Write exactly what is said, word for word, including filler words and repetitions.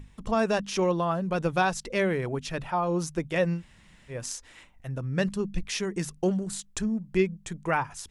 Apply that shoreline by the vast area which had housed the Genus, and the mental picture is almost too big to grasp.